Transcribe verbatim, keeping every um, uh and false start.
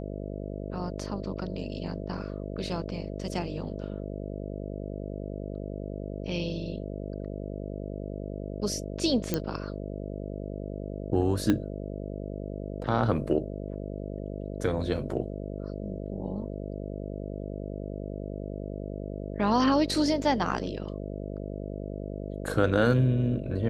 然后差不多跟脸一样大，不需要电，在家里用的。诶，不是镜子吧？不是，它很薄，这个东西很薄。很薄。然后它会出现在哪里哦？可能你